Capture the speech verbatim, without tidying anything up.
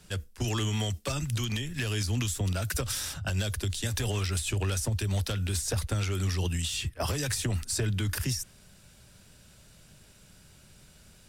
n'a pour le moment pas donné les raisons de son acte. Un acte qui interroge sur la santé mentale de certains jeunes aujourd'hui. Réaction, celle de Christ.